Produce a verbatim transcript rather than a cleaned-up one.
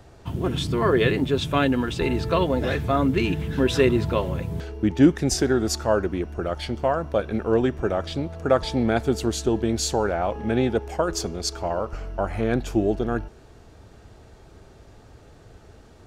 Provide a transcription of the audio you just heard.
What a story. I didn't just find a Mercedes Gullwing, I found the Mercedes Gullwing. We do consider this car to be a production car, but in early production, production methods were still being sorted out. Many of the parts in this car are hand-tooled and are